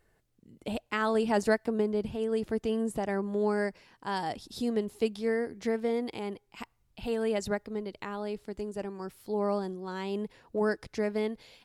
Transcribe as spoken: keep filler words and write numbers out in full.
Allie has recommended Haley for things that are more uh, human figure driven, and ha- Haley has recommended Allie for things that are more floral and line work driven.